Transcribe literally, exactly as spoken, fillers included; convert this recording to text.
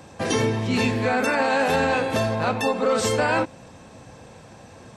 Κι η χαρά από μπροστά